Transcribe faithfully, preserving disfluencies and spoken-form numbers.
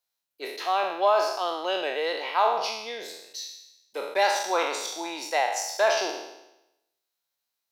If time was unlimited, how would you use it? The best way to squeeze that special